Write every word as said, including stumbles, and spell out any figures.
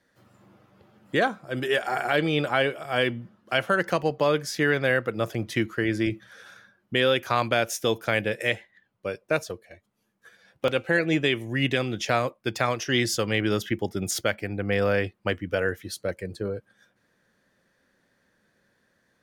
Yeah, I mean, I, mean, I, I, I've heard a couple bugs here and there, but nothing too crazy. Melee combat's still kind of eh, but that's okay. But apparently they've redone the ch- the talent trees, so maybe those people didn't spec into Melee. Might be better if you spec into it.